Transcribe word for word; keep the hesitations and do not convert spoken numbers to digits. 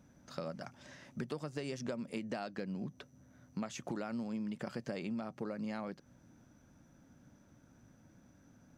חרדה. בתוך הזה יש גם דאגנות, מה שכולנו, אם ניקח את האמא הפולניה או את